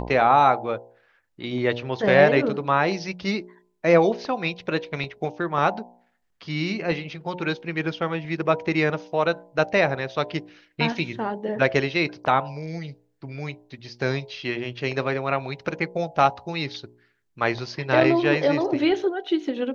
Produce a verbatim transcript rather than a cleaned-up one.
ter água e atmosfera e tudo Sério? mais, e que é oficialmente praticamente confirmado que a gente encontrou as primeiras formas de vida bacteriana fora da Terra, né? Só que, enfim, Passada. daquele jeito, tá muito, muito distante e a gente ainda vai demorar muito para ter contato com isso. Mas os Eu sinais já não, eu não existem. vi essa notícia, juro